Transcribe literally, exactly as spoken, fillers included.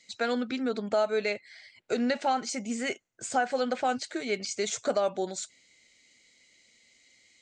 Ben onu bilmiyordum. Daha böyle önüne falan işte dizi sayfalarında falan çıkıyor yani işte şu kadar bonus